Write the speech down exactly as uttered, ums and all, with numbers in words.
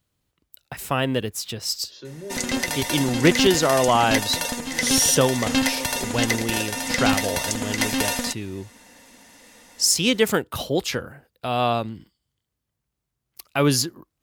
I find that it's just, it enriches our lives so much when we travel and when we get to see a different culture. Um, I was